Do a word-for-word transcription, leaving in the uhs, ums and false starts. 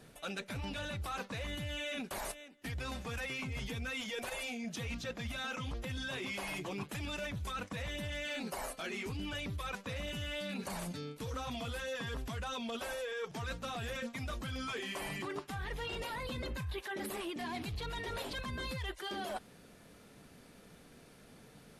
அந்த கண்களை பார்த்தேன், இதுவரை என்னை என்னை ஜெயிச்சது யாரும் இல்லை. உன் திமிரை பார்த்தேன், அடி உன்னை பார்த்தேன், தொடாமலே படாமலே வளர்த்தாயே இந்த பிள்ளை. உன் பார்வையினால் என்னை பற்றி கொள்ள செய்தாய், மிச்சம் என்ன மிச்சம் என்ன இருக்கு.